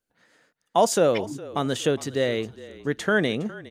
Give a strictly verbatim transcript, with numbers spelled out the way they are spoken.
Also, also on the show on today, the show today returning, returning